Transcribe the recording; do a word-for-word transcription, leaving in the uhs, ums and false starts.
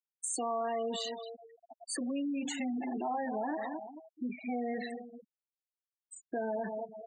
side. So when you turn that over, you have the